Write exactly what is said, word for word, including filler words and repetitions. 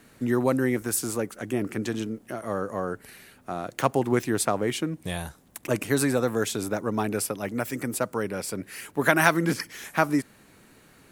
You're wondering if this is like, again, contingent or, or uh, coupled with your salvation. Yeah. Like, here's these other verses that remind us that, like, nothing can separate us. And we're kind of having to have these